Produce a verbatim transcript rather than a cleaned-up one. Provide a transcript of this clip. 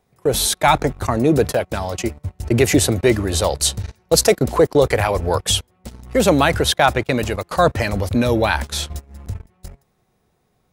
microscopic carnauba technology that gives you some big results. Let's take a quick look at how it works. Here's a microscopic image of a car panel with no wax.